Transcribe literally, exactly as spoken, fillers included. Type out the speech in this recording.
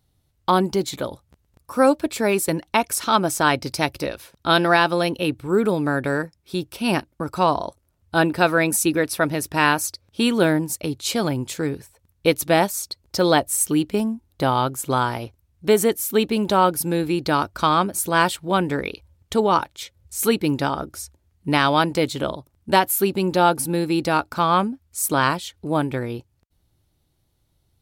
On digital, Crowe portrays an ex-homicide detective unraveling a brutal murder he can't recall. Uncovering secrets from his past, he learns a chilling truth. It's best to let sleeping dogs lie. Visit sleepingdogsmovie.com slash Wondery to watch Sleeping Dogs, now on digital. That's sleepingdogsmovie.com slash Wondery.